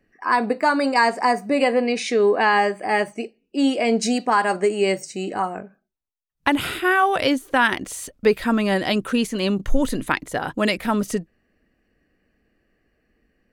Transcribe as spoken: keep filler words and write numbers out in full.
are becoming as, as big as an issue as, as the E and G part of the E S G are. And how is that becoming an increasingly important factor when it comes to